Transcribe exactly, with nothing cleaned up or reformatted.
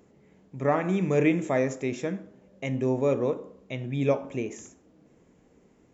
Brani Marine Fire Station Andover Road and Wheelock Place